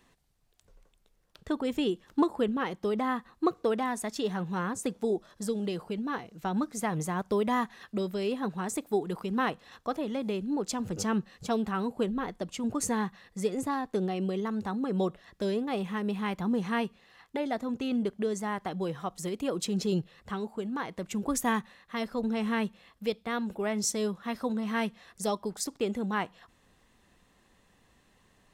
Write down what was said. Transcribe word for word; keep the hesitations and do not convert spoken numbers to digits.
Thưa quý vị, mức khuyến mại tối đa, mức tối đa giá trị hàng hóa, dịch vụ dùng để khuyến mại và mức giảm giá tối đa đối với hàng hóa dịch vụ được khuyến mại có thể lên đến một trăm phần trăm trong tháng khuyến mại tập trung quốc gia diễn ra từ ngày mười lăm tháng mười một tới ngày hai mươi hai tháng mười hai. Đây là thông tin được đưa ra tại buổi họp giới thiệu chương trình tháng khuyến mại tập trung quốc gia hai không hai hai Việt Nam Grand Sale hai không hai hai do Cục Xúc tiến Thương mại,